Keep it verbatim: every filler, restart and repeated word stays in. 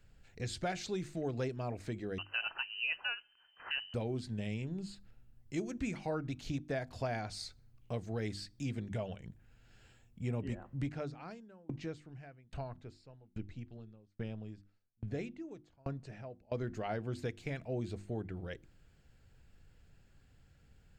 especially for late model figure eight. Those names, it would be hard to keep that class of race even going. You know, be, yeah. because I know just from having talked to some of the people in those families, they do a ton to help other drivers that can't always afford to race.